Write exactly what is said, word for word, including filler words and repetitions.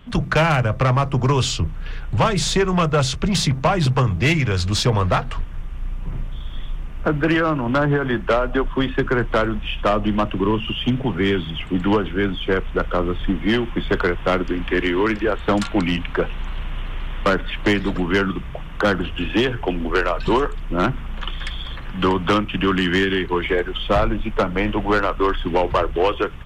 muito cara para Mato Grosso, vai ser uma das principais bandeiras do seu mandato? Adriano, na realidade eu fui secretário de Estado em Mato Grosso cinco vezes, fui duas vezes chefe da Casa Civil, fui secretário do Interior e de Ação Política. Participei do governo do Carlos Bezerra como governador, né? Do Dante de Oliveira e Rogério Salles, e também do governador Silval Barbosa,